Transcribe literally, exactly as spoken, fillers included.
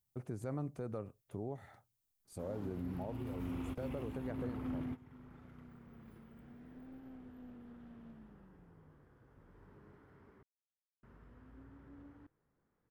آلة الزمن تقدر تروح سواء للماضي او للمستقبل وترجع تاني للماضي.